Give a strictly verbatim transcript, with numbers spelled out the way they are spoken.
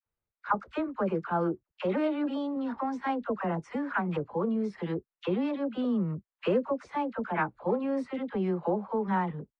各店舗で買う、エルエル ビーン日本サイトから通販で購入する、エルエル ビーン米国サイトから購入するという方法がある。